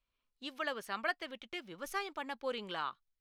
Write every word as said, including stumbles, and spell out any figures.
இவ்வளவு சம்பளத்தை விட்டுட்டு விவசாயம் பண்ண போறீங்களா?